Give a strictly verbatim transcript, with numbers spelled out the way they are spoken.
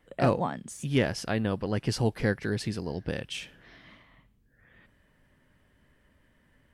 at oh, once. Yes, I know, but like his whole character is he's a little bitch.